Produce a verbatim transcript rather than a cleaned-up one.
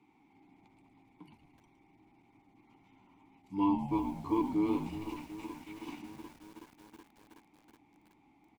Motherfucking cook up.